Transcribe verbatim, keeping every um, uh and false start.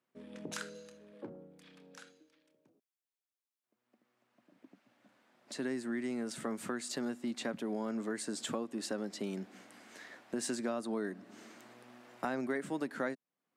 Today's reading is from First Timothy chapter one, verses twelve through seventeen. This is God's word. I am grateful to Christ